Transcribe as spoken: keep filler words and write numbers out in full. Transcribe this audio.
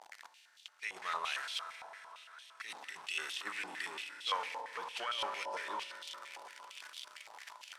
saved my life. It, it did. It really did. So, but twelve was, it was